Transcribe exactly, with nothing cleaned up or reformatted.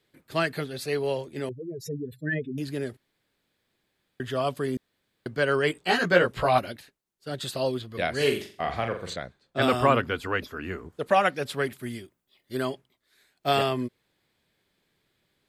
client comes and say, well, you know, we're going to send you to Frank and he's going to do your job for you a better rate and a better product. It's not just always about yes, rate. one hundred percent. And the um, product that's right for you. The product that's right for you, you know. Um,